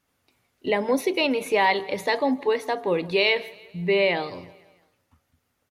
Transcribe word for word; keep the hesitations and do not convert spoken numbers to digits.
La música inicial está compuesta por Jeff Beal.